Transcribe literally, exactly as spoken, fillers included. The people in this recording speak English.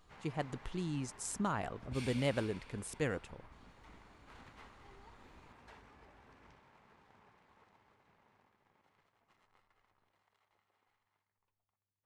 She had the pleased smile of a benevolent conspirator.